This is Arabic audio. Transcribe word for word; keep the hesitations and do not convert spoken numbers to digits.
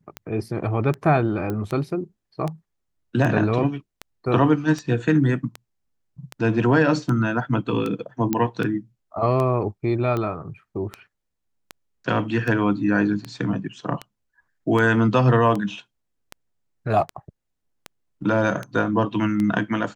اسم- هو ده بتاع ال- المسلسل صح؟ لا ده لا، اللي هو تراب بتاع- تراب الماس هي فيلم يا ابني. ده دي رواية أصلا لأحمد أحمد مراد تقريبا. اه اوكي، لا لا لا مشفتوش. طب دي حلوة، دي عايزة تتسمع دي بصراحة. ومن ظهر راجل. لا. لا لا، ده برضو من أجمل